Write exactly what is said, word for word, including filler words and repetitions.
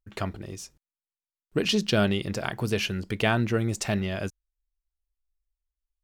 companies. Rich's journey into acquisitions began during his tenure as